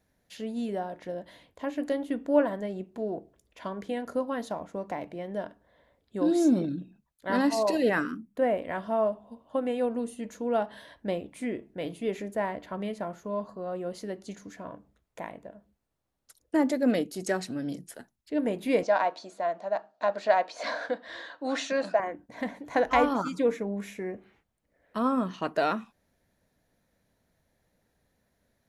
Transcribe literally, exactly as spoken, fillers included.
失忆的之类。它是根据波兰的一部长篇科幻小说改编的游戏。嗯，原来是这样。对，然后后面又陆续出了美剧，美剧也是在长篇小说和游戏的基础上改的。那这个美剧叫什么名字？这个美剧也叫 I P 三，它的啊不是 I P 三，巫师三，它的 I P 就是巫师。啊，好的。